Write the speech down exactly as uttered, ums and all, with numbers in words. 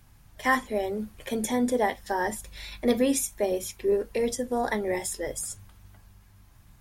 Catherine consented at first; in a brief space grew irritable and restless.